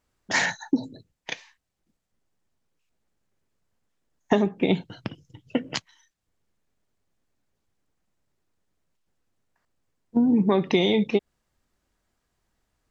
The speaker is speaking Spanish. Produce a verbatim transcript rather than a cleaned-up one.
Ok. Mm, ok, ok.